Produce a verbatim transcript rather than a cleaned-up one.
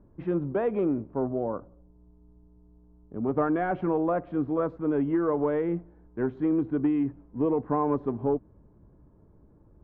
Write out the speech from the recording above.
nations begging for war. And with our national elections less than a year away, there seems to be little promise of hope.